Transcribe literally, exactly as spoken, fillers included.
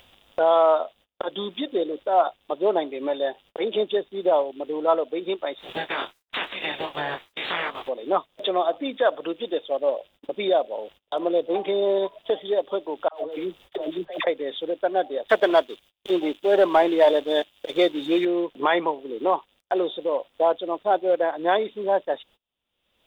အတူပြစ်တယ်လို့သာမပြောနိုင်ပေမဲ့လည်းဘိန်းချင်းဖြစ်စည်းတာကိုမလိုလားလို့ဘိန်းချင်းပိုင်စီတာတယ်တော့ပဲဒီစားရမှာပေါ့လေနော်ကျွန်တော်အတိအကျဘယ်လိုဖြစ်တယ်ဆိုတော့မသိရပါဘူးဒါမှလည်းဘိန်းချင်းဖြစ်စည်းတဲ့အဖွဲ့ကိုကောက်ပြီးတင်ပြီးခိုက်တယ်ဆိုတော့တနတ်တွေဆက်တနတ်တွေဒီဒီပွဲတဲ့မိုင်းတွေကလည်းပဲတကယ်ဒီရိုးရိုးမိုင်းမဟုတ်ဘူးလေနော်အဲ့လိုဆိုတော့ဒါကျွန်တော်ဖတ်ပြောတဲ့အများကြီးစဉ်းစားချက်